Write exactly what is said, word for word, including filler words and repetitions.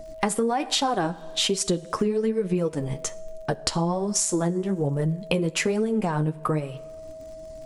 As the light shot up, she stood clearly revealed in it, a tall, slender woman in a trailing gown of gray.